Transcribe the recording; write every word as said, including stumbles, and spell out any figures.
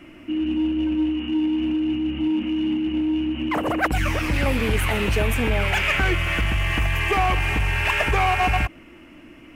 Ladies and gentlemen. Stop! Stop!